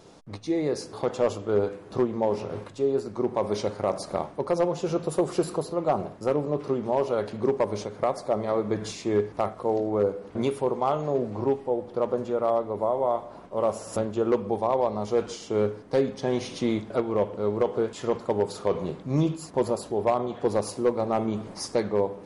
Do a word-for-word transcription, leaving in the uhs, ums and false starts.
Gdzie jest chociażby Trójmorze? Gdzie jest Grupa Wyszehradzka? Okazało się, że to są wszystko slogany. Zarówno Trójmorze, jak i Grupa Wyszehradzka miały być taką nieformalną grupą, która będzie reagowała oraz będzie lobbowała na rzecz tej części Europy, Europy Środkowo-Wschodniej. Nic poza słowami, poza sloganami z tego